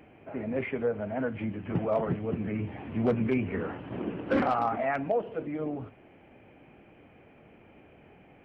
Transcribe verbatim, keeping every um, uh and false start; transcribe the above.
the initiative and energy to do well, or you wouldn't be you wouldn't be here. Uh, and most of you